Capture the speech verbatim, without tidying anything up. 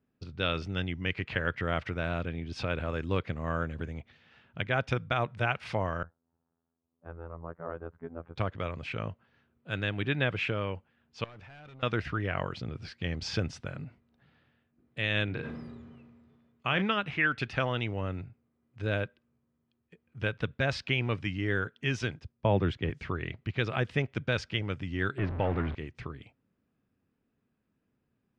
it does. And then you make a character after that and you decide how they look and are and everything. I got to about that far. And then I'm like, all right, that's good enough to talk about on the show. And then we didn't have a show. So I've had another three hours into this game since then. And I'm not here to tell anyone that that the best game of the year isn't Baldur's Gate three, because I think the best game of the year is Baldur's Gate three.